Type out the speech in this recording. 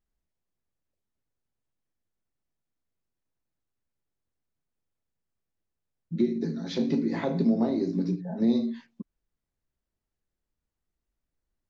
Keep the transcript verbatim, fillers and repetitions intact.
جدا عشان تبقي حد مميز، ما تبقي يعني إيه،